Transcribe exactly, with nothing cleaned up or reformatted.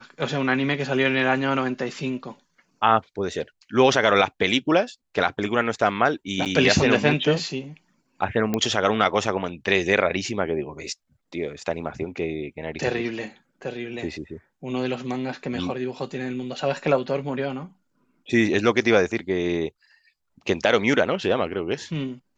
O sea, un anime que salió en el año noventa y cinco. Ah, puede ser. Luego sacaron las películas, que las películas no están mal. Y las pelis son decentes, mucho, sí. Hace mucho sacaron una cosa como en tres D rarísima que digo, ¿ves, tío, esta animación que, que narices? Terrible, terrible. Sí, sí, sí. Uno de los mangas que mejor dibujo tiene en el mundo. Sabes que el autor murió, ¿no? Sí, es lo que te iba a decir, que Kentaro Miura, ¿no? Se llama, creo que es. Mm.